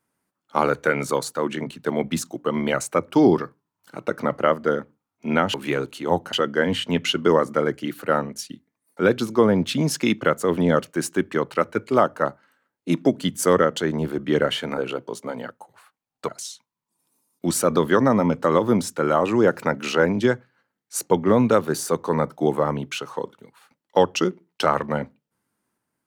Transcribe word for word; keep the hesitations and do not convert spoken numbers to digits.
Ale ten został dzięki temu biskupem miasta Tours. A tak naprawdę nasz wielki Oka gęś nie przybyła z dalekiej Francji, lecz z golęcińskiej pracowni artysty Piotra Tetlaka i póki co raczej nie wybiera się na leże poznaniaków. Teraz. Usadowiona na metalowym stelażu jak na grzędzie, spogląda wysoko nad głowami przechodniów. Oczy czarne,